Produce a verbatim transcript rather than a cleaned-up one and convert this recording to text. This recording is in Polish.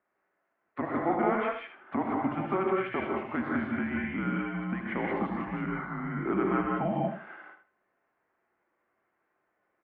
trochę pograć, trochę poczytać, tam poszukać coś w tej, w tej książce z różnych elementów.